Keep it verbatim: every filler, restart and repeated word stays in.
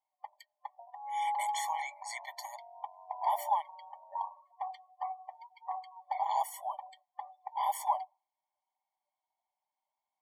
Entschuldigen Sie bitte, wovon? Wovon? Wovon?